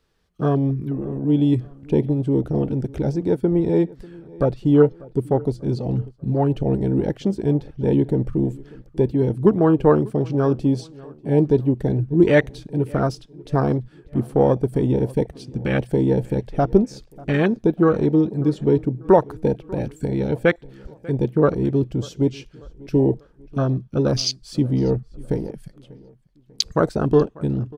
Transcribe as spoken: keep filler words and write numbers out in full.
um, really taken into account in the classic F M E A, but here the focus is on monitoring and reactions, and there you can prove that you have good monitoring functionalities and that you can react in a fast time before the failure effect, the bad failure effect happens, and that you are able in this way to block that bad failure effect, and that you are able to switch to um, a less severe failure effect. For example, in